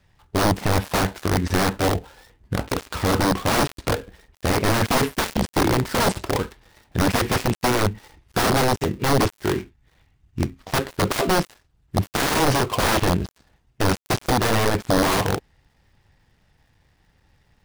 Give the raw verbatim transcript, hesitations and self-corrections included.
One can affect, for example, not the carbon price, but say energy efficiency in transport, energy efficiency in buildings and industry. You click the buttons and find your equations in a system dynamics model.